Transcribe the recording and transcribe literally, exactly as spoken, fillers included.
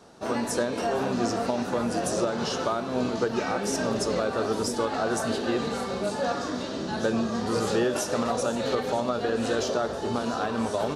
Von Zentrum, diese Form von sozusagen Spannung über die Achsen und so weiter wird es dort alles nicht geben. Wenn du so willst, kann man auch sagen, die Performer werden sehr stark immer in einem Raum